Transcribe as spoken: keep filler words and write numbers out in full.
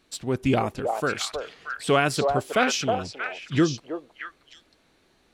with the author first. So as a professional, you're